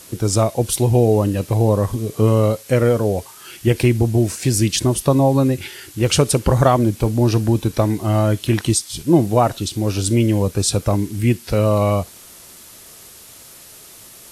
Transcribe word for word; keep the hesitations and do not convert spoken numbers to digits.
за обслуговування того ер ер о, який би був фізично встановлений. Якщо це програмний, то може бути там кількість, ну, вартість може змінюватися там від